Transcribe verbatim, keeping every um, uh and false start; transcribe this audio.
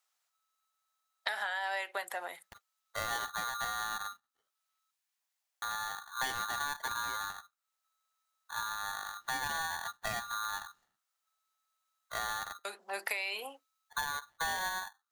Ajá, a ver, cuéntame. Ok.